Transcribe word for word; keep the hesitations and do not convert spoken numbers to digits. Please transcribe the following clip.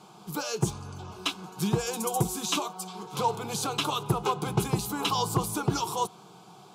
Welt, die Erinnerung, sie schockt. Glaube nicht an Gott, aber bitte, ich will raus aus dem Loch. Aus